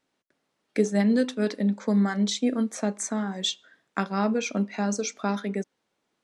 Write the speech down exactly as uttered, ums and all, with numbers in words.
Gesendet wird in Kurmandschi und Zazaisch, arabisch- und persischsprachige